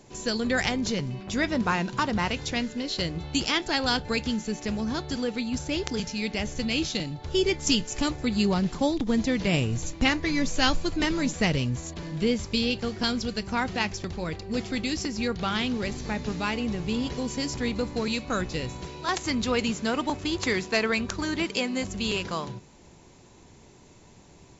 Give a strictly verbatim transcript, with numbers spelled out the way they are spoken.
cylinder engine driven by an automatic transmission. The anti-lock braking system will help deliver you safely to your destination. Heated seats comfort you on cold winter days. Pamper yourself with memory settings. This vehicle comes with a Carfax report, which reduces your buying risk by providing the vehicle's history before you purchase. Plus, enjoy these notable features that are included in this vehicle: